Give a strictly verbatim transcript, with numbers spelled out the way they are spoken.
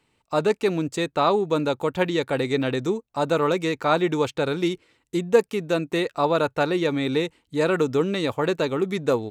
ಅದಕ್ಕೆ ಮುಂಚೆ ತಾವು ಬಂದ ಕೊಠಡಿಯ ಕಡೆಗೆ ನಡೆದು ಅದರೊಳಗೆ ಕಾಲಿಡುವಷ್ಟರಲ್ಲಿ ಇದ್ದಕ್ಕಿದ್ದಂತೆ ಅವರ ತಲೆಯ ಮೇಲೆ ಎರಡು ದೊಣ್ಣೆಯ ಹೊಡೆತಗಳು ಬಿದ್ದವು.